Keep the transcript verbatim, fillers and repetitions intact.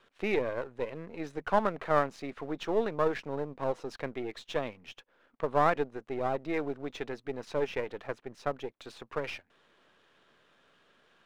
Fear, then, is the common currency for which all emotional impulses can be exchanged, provided that the idea with which it has been associated has been subject to suppression.